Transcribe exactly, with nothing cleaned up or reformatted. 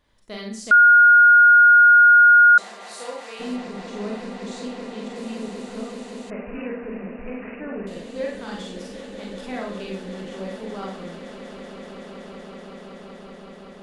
Then Sarah, so radiant with joy could proceed to interview with the cook, that Peter couldn't picture with a clear conscience, and Carol gave him a joyful welcome.